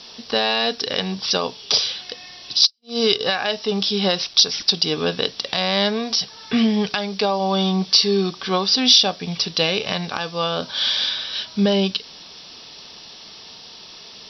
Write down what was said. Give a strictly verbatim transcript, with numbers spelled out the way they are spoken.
that, and so she, I think he has just to deal with it. And I'm going to grocery shopping today, and I will make